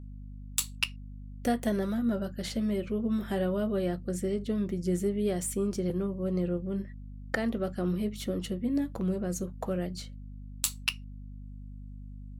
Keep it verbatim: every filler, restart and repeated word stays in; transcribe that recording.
Taata na maama bakashemererwa obu omuhara waabo yaakozire gye omu bigyezo ebi yaasingire n'obubonero buna kandi bakamuha ebicoonco bina kumwebaza okukora gye.